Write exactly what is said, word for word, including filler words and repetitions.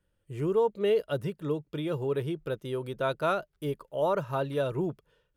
Europe में अधिक लोकप्रिय हो रही प्रतियोगिता का, एक और हालिया रूप,